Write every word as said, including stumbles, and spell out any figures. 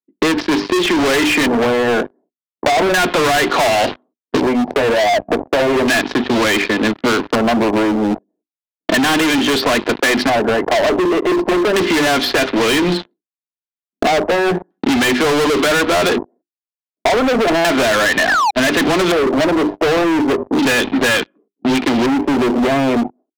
it's a situation where probably not the right call, we can say that, to stay in that situation, and for, for a number of reasons. And not even just like the fade's not a great call. Like, it, it's different if you have Seth Williams out there. You may feel a little bit better about it. Auburn doesn't have that right now. And I think one of the one of the stories that that, that we can read through this game